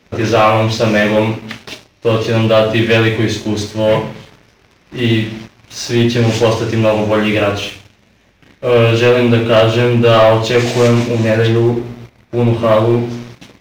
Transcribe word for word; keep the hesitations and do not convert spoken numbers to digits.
partizalom, sa nebom. To će nam dati veliko iskustvo i svi ćemo postati mnogo bolji igrači. Želim da kažem da očekujem u nedelju punu halu